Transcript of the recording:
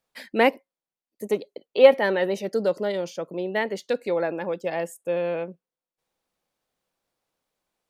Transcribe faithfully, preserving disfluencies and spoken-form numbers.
Meg, tehát, hogy értelmezésre tudok nagyon sok mindent, és tök jó lenne, hogyha ezt...